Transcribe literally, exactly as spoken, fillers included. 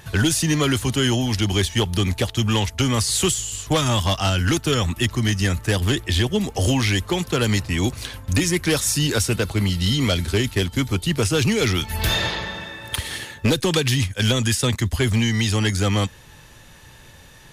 Le cinéma Le Fauteuil Rouge de Bressuire donne carte blanche demain ce soir à l'auteur et comédien tervé Jérôme Roger. Quant à la météo, des éclaircies à cet après-midi malgré quelques petits passages nuageux. Nathan Badji, l'un des cinq prévenus mis en examen